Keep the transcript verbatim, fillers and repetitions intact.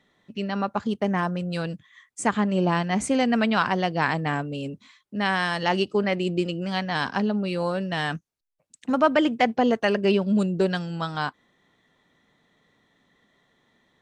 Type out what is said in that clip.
na mapakita namin yun sa kanila na sila naman yung aalagaan namin. Na lagi ko nadidinig nga na, alam mo yun, na mababaligtad pala talaga yung mundo ng mga